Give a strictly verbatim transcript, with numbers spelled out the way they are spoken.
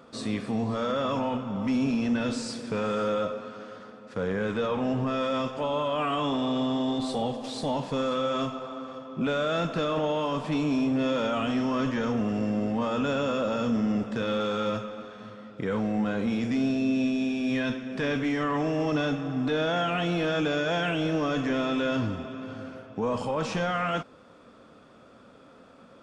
يصفها ربي نسفا فيذرها قاعا صفصفا لا ترى فيها عوجا ولا أمتا يومئذ يتبعون الداعي لا عوج له وخشعت